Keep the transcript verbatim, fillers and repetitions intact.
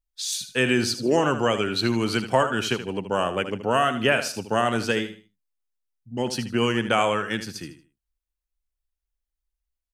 it is Warner Brothers who was in partnership with LeBron. Like LeBron, yes, LeBron is a multi-billion dollar entity.